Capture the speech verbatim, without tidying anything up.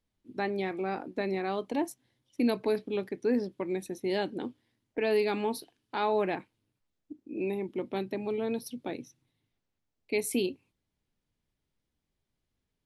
dañarla, dañar a otras, sino pues por lo que tú dices, por necesidad, ¿no? Pero digamos, ahora, un ejemplo, planteémoslo en nuestro país, que sí,